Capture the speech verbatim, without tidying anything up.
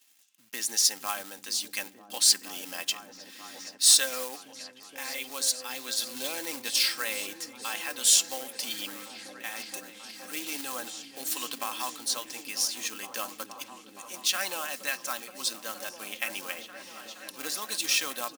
business environment as you can possibly imagine. So I was I was learning the trade. I had a small team. I didn't really know an awful lot about how consulting is usually done, but it, in China at that time it wasn't done that way anyway. But as long as you showed up